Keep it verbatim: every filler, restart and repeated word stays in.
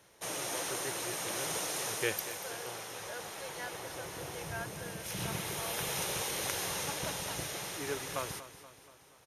Okay. Either because